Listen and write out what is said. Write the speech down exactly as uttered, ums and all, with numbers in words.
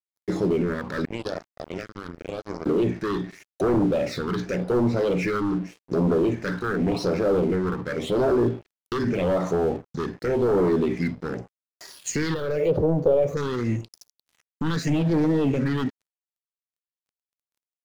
de Nueva Palmira, hablando en Radio del Oeste, cuenta sobre esta consagración donde destacó, más allá de logros personales, el trabajo de todo el equipo. Sí, la verdad que fue un trabajo de una señal que viene del dos mil veinte.